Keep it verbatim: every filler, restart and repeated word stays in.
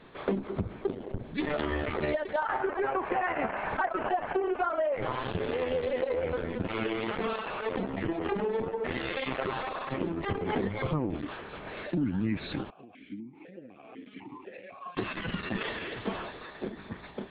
Não querem, mas isso é tudo da lei. O início.